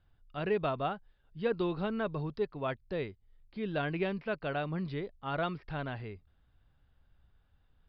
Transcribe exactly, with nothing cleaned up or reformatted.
अरे बाबा, या दोघांना बहुतेक वाटतंय की लांडग्यांचा कडा म्हणजे आरामस्थान आहे.